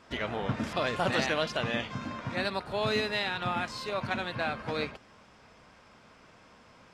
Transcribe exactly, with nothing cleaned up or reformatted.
がもうスタートしてましたね。いやでもこういうね、あの足を絡めた攻撃。